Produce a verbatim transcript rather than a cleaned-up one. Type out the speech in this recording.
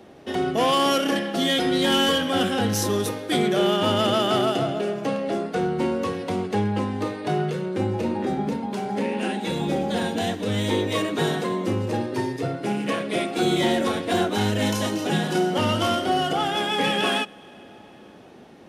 por quien mi alma suspira. De la yunta de buey, mi hermano, mira que quiero acabar temprano.